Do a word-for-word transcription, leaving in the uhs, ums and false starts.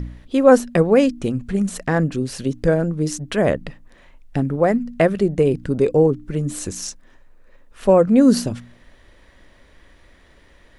He was awaiting Prince Andrew's return with dread, and went every day to the old prince's for news of